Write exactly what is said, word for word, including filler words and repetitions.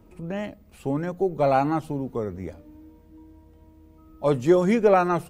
ने सोने को गलाना शुरू कर दिया और ज्यों ही गलाना